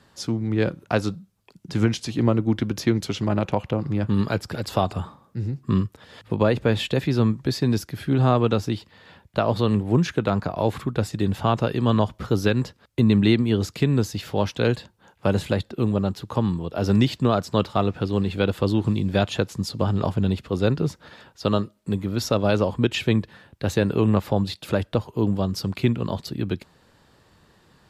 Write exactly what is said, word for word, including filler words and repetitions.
zu mir, also sie wünscht sich immer eine gute Beziehung zwischen meiner Tochter und mir. Als, als Vater. Mhm. Mhm. Wobei ich bei Steffi so ein bisschen das Gefühl habe, dass sich da auch so ein Wunschgedanke auftut, dass sie den Vater immer noch präsent in dem Leben ihres Kindes sich vorstellt, weil das vielleicht irgendwann dazu kommen wird. Also nicht nur als neutrale Person, ich werde versuchen, ihn wertschätzend zu behandeln, auch wenn er nicht präsent ist, sondern in gewisser Weise auch mitschwingt, dass er in irgendeiner Form sich vielleicht doch irgendwann zum Kind und auch zu ihr beginnt.